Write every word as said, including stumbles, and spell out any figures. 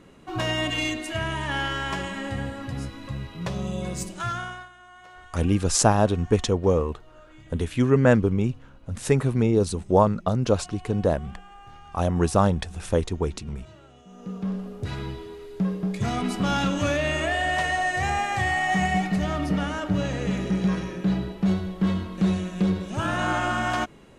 I leave a sad and bitter world, and if you remember me and think of me as of one unjustly condemned, I am resigned to the fate awaiting me. Comes my way, comes my way, and I...